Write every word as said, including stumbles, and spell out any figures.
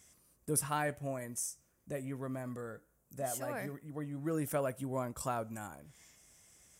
those high points that you remember that sure. like you, where you really felt like you were on cloud nine.